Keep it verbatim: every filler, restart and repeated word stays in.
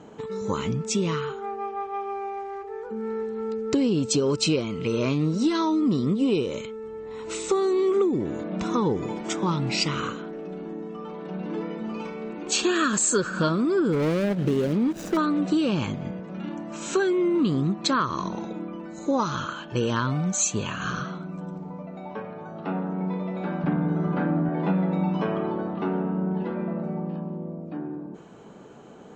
还家。对酒卷帘邀明月，风露透窗纱。恰似横额连芳艳，分明照画梁霞。